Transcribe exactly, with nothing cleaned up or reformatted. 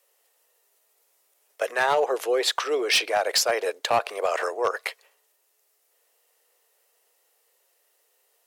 But now her voice grew as she got excited, talking about her work.